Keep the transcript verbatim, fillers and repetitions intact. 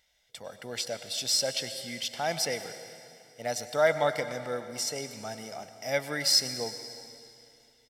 to our doorstep. It's just such a huge time saver. And as a Thrive Market member, we save money on every single